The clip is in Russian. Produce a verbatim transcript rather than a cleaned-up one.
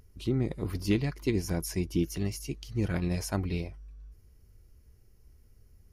в деле активизации деятельности Генеральной Ассамблеи.